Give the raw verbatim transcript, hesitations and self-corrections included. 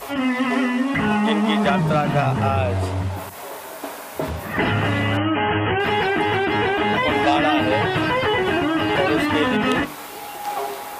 इनकी यात्रा का आज बड़ा है और उसके लिए